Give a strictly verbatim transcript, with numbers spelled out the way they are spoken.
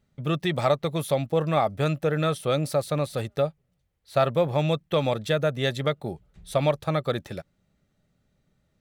ବୃତ୍ତି ଭାରତକୁ ସମ୍ପୂର୍ଣ୍ଣ ଆଭ୍ୟନ୍ତରୀଣ ସ୍ୱୟଂଶାସନ ସହିତ ସାର୍ବଭୌମତ୍ୱ ମର୍ଯ୍ୟାଦା ଦିଆଯିବାକୁ ସମର୍ଥନ କରିଥିଲା ।